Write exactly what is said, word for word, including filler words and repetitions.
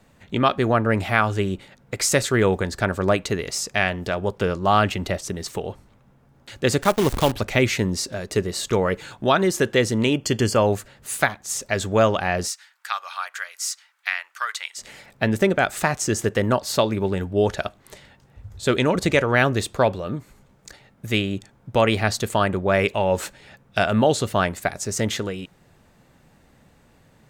You might be wondering how the accessory organs kind of relate to this and uh, what the large intestine is for. There's a couple of complications uh, to this story. One is that there's a need to dissolve fats as well as carbohydrates and proteins. And the thing about fats is that they're not soluble in water. So in order to get around this problem, the body has to find a way of uh, emulsifying fats, essentially